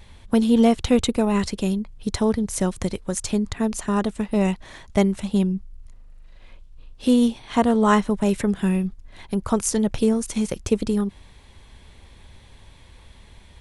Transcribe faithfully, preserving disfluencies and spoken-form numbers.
When he left her to go out again, he told himself that it was ten times harder for her than for him. He had a life away from home, and constant appeals to his activity on